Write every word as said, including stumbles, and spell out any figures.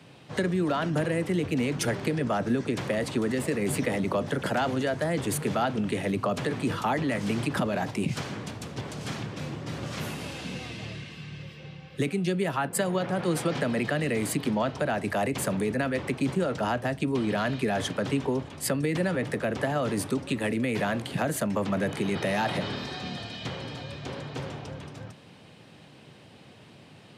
Helicopter भी उड़ान भर रहे थे, लेकिन एक झटके में बादलों के एक पैच की वजह से रेसी का हेलीकॉप्टर खराब हो जाता है, जिसके बाद उनके हेलीकॉप्टर की हार्ड लैंडिंग की खबर आती है। लेकिन जब यह हादसा हुआ था तो उस वक्त अमेरिका ने रईसी की मौत पर आधिकारिक संवेदना व्यक्त की थी और कहा था कि वो ईरान की राष्ट्रपति को संवेदना व्यक्त करता है और इस दुख की घड़ी में ईरान की हर संभव मदद के लिए तैयार है।